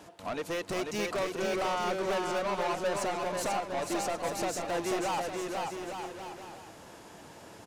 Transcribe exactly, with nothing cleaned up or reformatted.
En effet, Tahiti contre la Nouvelle-Zélande, on va faire ça comme ça, on dit ça comme ça, c'est-à-dire là.